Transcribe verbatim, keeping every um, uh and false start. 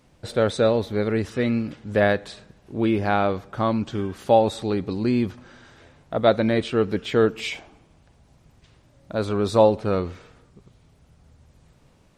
ourselves with everything that we have come to falsely believe about the nature of the church as a result of